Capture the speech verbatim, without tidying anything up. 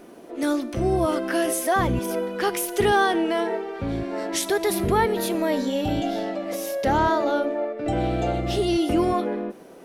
На лбу оказались, как странно, что-то с памяти моей стало. Ее